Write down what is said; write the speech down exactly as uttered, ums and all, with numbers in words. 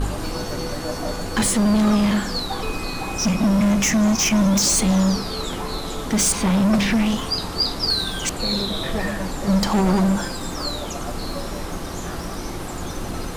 A familiar yet natural tune sing, the same tree, standing proud and tall.